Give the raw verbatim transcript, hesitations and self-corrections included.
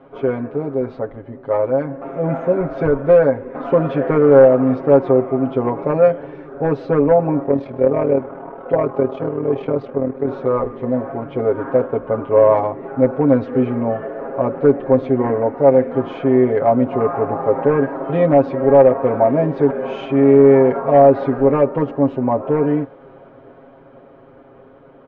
Centre de sacrificare, în funcție de solicitările administrațiilor publice locale, o să luăm în considerare toate cererile și astfel încât să acționăm cu celeritate pentru a ne pune în sprijinul atât consiliilor locale cât și a micilor producători, prin asigurarea permanenței și a asigura toți consumatorii